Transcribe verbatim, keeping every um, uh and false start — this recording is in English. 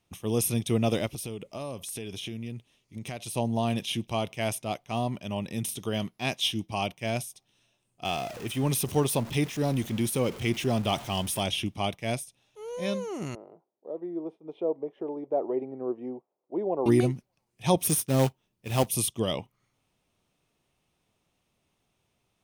for listening to another episode of State of the Shunion. You can catch us online at shoe podcast dot com and on Instagram at shoe podcast. Uh, if you want to support us on Patreon, you can do so at patreon dot com slash shoe podcast. And mm. wherever you listen to the show, make sure to leave that rating and review. We want to read them. It helps us know. It helps us grow.